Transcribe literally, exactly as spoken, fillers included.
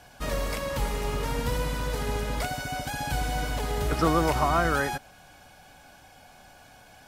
It's a little high right now.